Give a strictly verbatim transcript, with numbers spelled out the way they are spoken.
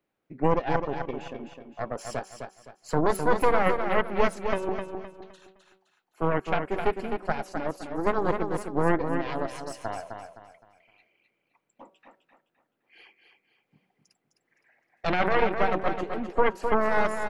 good application of a set. So let's look at our N F B S code for our chapter fifteen class notes. We're going to look at this word analysis file. And I've already done a bunch of imports for us.